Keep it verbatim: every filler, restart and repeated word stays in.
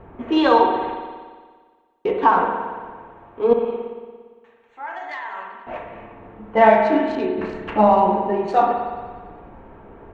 Feel your tongue. Mm. Further down, there are two tubes called the esophagus.